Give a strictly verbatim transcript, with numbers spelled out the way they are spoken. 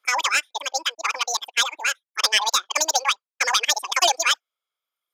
เขาก็จะว่าเดี๋ยวจะมาทิ้งกันที่ต่อทำระเบียบแต่สุดท้ายเราก็ถือว่าขอแต่งงานเลยแกแล้วก็ไม่ได้ทิ้งด้วยเอามาแหวนมาให้เฉยๆเขาก็ลืมที่ไว้